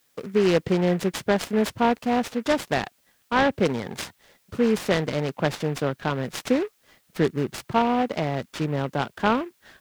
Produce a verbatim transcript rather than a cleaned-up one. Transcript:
The opinions expressed in this podcast are just that, our opinions. Please send any questions or comments to fruit loops pod at gmail dot com.